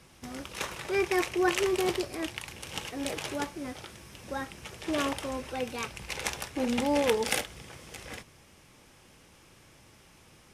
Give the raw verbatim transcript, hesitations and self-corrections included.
Ada kuahnya tadi. Ambil kuahnya. Kuah nongko pedas. Bumbu.